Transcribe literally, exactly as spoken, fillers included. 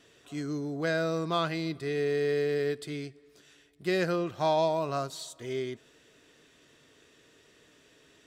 You will, my ditty, Guildhall estate.